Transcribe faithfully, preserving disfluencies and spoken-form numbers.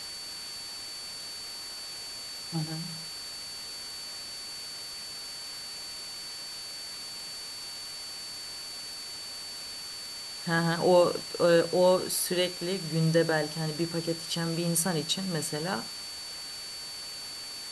Hı hı. Hı hı. O e, o sürekli günde belki hani bir paket içen bir insan için mesela